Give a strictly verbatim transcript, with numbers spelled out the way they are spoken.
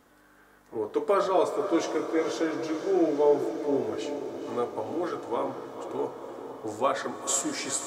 вот, то, пожалуйста, точка ти эр шесть джи го вам в помощь. Она поможет вам что в вашем существовании.